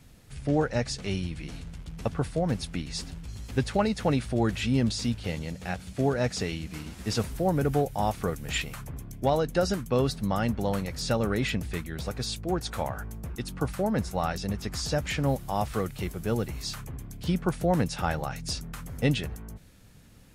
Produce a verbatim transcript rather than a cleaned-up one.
four X A E V, a performance beast. The twenty twenty-four G M C Canyon at four X A E V is a formidable off-road machine. While it doesn't boast mind-blowing acceleration figures like a sports car, its performance lies in its exceptional off-road capabilities. Key performance highlights: engine,